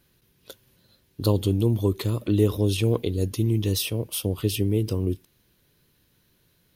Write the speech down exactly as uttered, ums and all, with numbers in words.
Dans de nombreux cas, l'érosion et la dénudation sont résumées dans le